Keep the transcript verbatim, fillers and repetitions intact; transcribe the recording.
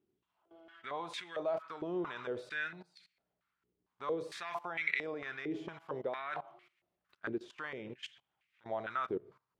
those who are left alone in their sins, those suffering alienation from God and estranged from one another.